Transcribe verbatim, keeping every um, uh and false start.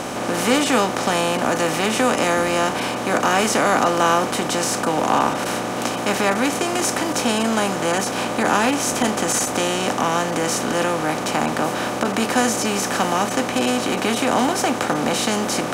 visual plane or the visual area, your eyes are allowed to just go off. If everything is contained like this, your eyes tend to stay on this little rectangle. But because these come off the page, it gives you almost like permission to